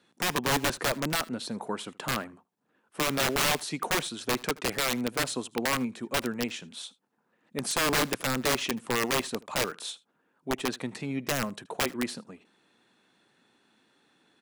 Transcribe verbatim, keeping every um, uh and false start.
Probably this got monotonous in course of time, for on their wild sea courses they took to harrying the vessels belonging to other nations, and so laid the foundation for a race of pirates, which has continued down to quite recently.